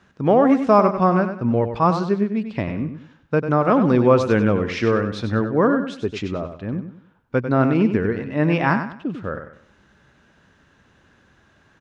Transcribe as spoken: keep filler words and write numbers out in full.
The more he thought upon it, the more positive he became that not only was there no assurance in her words that she loved him, but none either in any act of her.